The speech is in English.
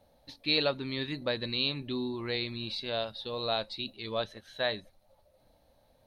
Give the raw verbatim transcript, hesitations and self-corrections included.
Scale of the music by the name Do Re Mi Fa Sol La Ti, a voice exercise.